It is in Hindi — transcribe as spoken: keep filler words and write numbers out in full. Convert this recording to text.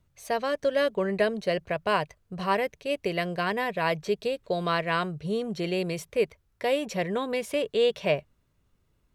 सवातुला गुंडम जलप्रपात भारत के तेलंगाना राज्य के कोमाराम भीम जिले में स्थित कई झरनों में से एक है।